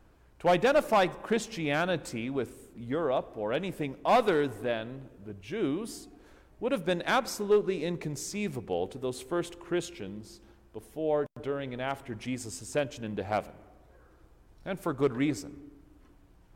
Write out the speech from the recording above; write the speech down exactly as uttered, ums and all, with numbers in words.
To identify Christianity with Europe or anything other than the Jews would have been absolutely inconceivable to those first Christians before, during, and after Jesus' ascension into heaven. And for good reason.